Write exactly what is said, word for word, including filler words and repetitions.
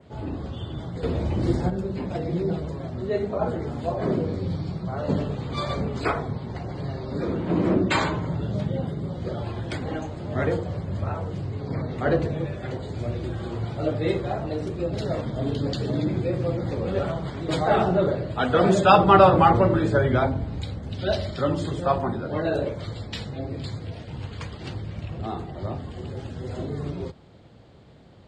ಆ drum stop ಮಾಡೋರು ಮಾಡ್ಕೊಂಡ್ಬಿಡಿ sir. ಈಗ ಡ್ರಮ್ಸ್ ಸ್ಟಾಪ್ ಮಾಡಿದ್ದಾರೆ. ಹಾ, ಹಲೋ.